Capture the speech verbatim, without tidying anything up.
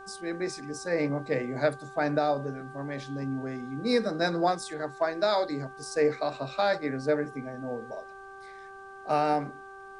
So we're basically saying, okay, you have to find out that information any way you need. And then once you have find out, you have to say, ha, ha, ha, here is everything I know about it. Um,